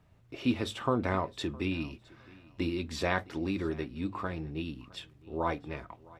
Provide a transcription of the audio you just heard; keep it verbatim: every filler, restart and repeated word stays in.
he has turned out to be the exact leader that Ukraine needs right now.